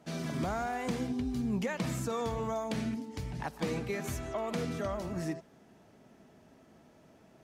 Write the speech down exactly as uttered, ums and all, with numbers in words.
Mind gets so wrong, I think it's all the drugs it